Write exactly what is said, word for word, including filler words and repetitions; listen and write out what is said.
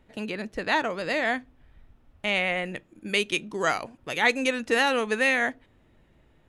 I can get into that over there and make it grow. Like I can get into that over there